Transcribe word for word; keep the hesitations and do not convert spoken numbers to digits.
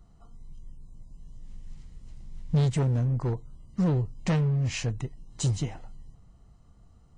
你就能够入真实的境界了。